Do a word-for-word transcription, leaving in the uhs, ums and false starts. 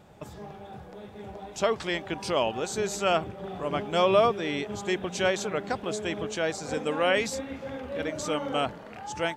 Totally in control. This is uh, Romagnolo, the steeplechaser. A couple of steeplechasers in the race, getting some uh, strength.